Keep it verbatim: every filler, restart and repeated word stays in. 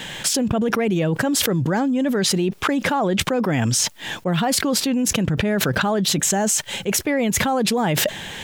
Boston Public Radio comes from Brown University pre-college programs, where high school students can prepare for college success, experience college life,